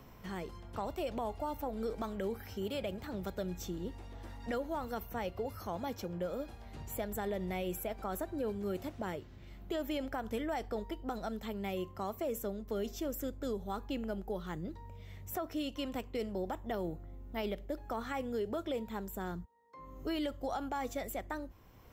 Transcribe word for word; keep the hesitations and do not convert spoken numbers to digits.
Hai, có thể bỏ qua phòng ngự bằng đấu khí để đánh thẳng vào tâm trí. Đấu hoàng gặp phải cũng khó mà chống đỡ. Xem ra lần này sẽ có rất nhiều người thất bại. Tiêu Viêm cảm thấy loại công kích bằng âm thanh này có vẻ giống với chiêu sư tử hóa kim ngâm của hắn. Sau khi Kim Thạch tuyên bố bắt đầu, ngay lập tức có hai người bước lên tham gia. Uy lực của âm ba trận sẽ tăng